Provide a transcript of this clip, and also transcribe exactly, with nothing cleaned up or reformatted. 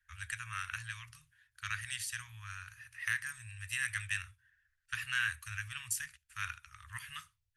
قبل كده مع اهلي برضه. كانوا رايحين يشتروا آه، حاجه من مدينه جنبنا، فاحنا كنا راكبين الموتوسيكل فروحنا.